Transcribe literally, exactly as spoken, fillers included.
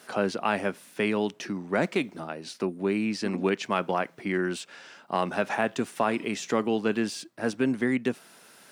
because I have failed to recognize the ways in which my Black peers um, have had to fight a struggle that is has been very difficult.